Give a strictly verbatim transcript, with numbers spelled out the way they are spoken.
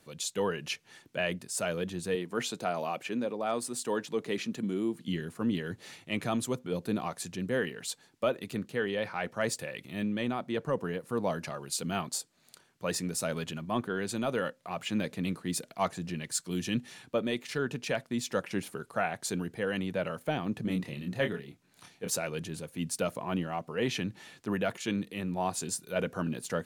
storage. Bagged silage is a versatile option that allows the storage location to move year from year and comes with built-in oxygen barriers, but it can carry a high price tag and may not be appropriate for large harvest amounts. Placing the silage in a bunker is another option that can increase oxygen exclusion, but make sure to check these structures for cracks and repair any that are found to maintain integrity. If silage is a feedstuff on your operation, the reduction in losses that a permanent structure